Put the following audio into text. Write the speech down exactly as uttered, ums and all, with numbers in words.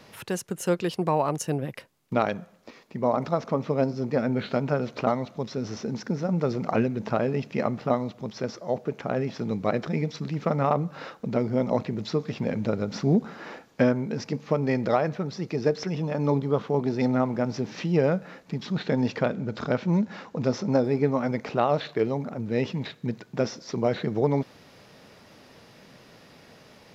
des bezirklichen Bauamts hinweg? Nein. Die Bauantragskonferenzen sind ja ein Bestandteil des Planungsprozesses insgesamt. Da sind alle beteiligt, die am Planungsprozess auch beteiligt sind und Beiträge zu liefern haben. Und da gehören auch die bezirklichen Ämter dazu. Es gibt von den dreiundfünfzig gesetzlichen Änderungen, die wir vorgesehen haben, ganze vier, die Zuständigkeiten betreffen. Und das ist in der Regel nur eine Klarstellung, an welchen, mit, dass zum Beispiel Wohnungen